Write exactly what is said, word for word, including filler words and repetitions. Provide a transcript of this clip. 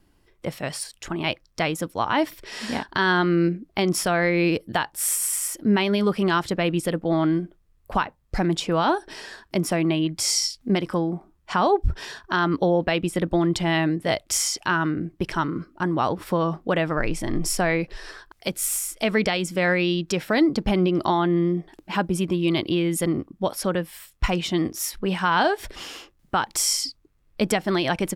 their first twenty-eight days of life. Yeah. Um, and so that's mainly looking after babies that are born quite premature and so need medical help, um, or babies that are born term that um, become unwell for whatever reason. So it's every day is very different depending on how busy the unit is and what sort of patients we have. But it definitely, like, it's